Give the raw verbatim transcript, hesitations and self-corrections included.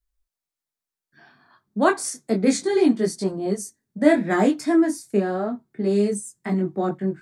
What's additionally interesting is the right hemisphere plays an important